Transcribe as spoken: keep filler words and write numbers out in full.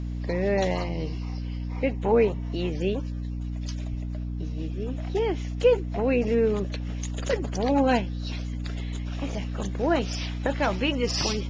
Good. Good boy. Easy. Easy. Yes. Good boy, Luke. Good boy. Yes. He's a good boy. Look how big this boy is.